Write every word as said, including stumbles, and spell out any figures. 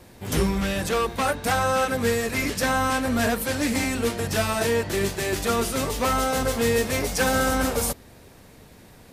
झूमे जो पठान मेरी जान, महफिल ही लुट जाए, दे दे जो जुबान मेरी जान।